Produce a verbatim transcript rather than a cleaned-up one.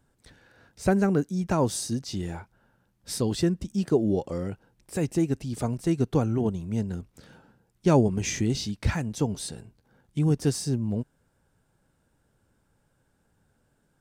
三章的一到十节啊，首先第一个我儿，在这个地方这个段落里面呢，要我们学习看重神，因为这是蒙